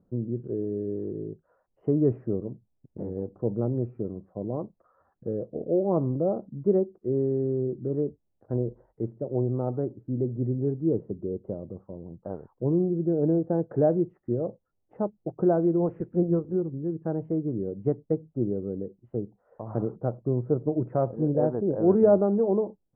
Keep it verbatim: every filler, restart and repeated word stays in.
bir e, şey yaşıyorum, e, problem yaşıyorum falan. E, o, o anda direkt e, böyle hani eski oyunlarda hile girilirdi ya işte G T A'da falan. Evet. Onun gibi de önüme bir tane klavye çıkıyor. Çap o klavyede o şifreyi yazıyorum diyor. Bir tane şey geliyor. Jetpack geliyor böyle şey. Ah. Hani taktığın sırtına uçarsın gidersin evet, ya. Evet, o rüyadan evet. ne onu